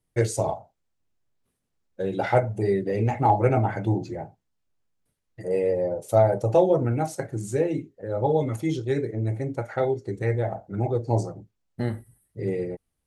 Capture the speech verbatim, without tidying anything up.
غير صعب لحد، لان احنا عمرنا محدود يعني. آه، فتطور من نفسك ازاي؟ آه، هو ما فيش غير انك انت تحاول تتابع من وجهة نظري. مم.